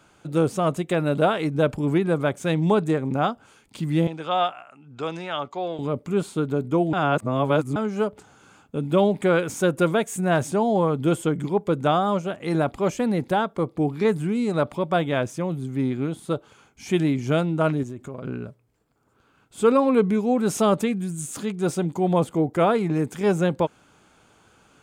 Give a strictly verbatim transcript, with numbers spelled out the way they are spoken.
de Santé Canada est d'approuver le vaccin Moderna qui viendra donner encore plus de doses à l'envasage. Donc, cette vaccination de ce groupe d'âge est la prochaine étape pour réduire la propagation du virus chez les jeunes dans les écoles. Selon le bureau de santé du district de Simcoe-Muskoka, il est très important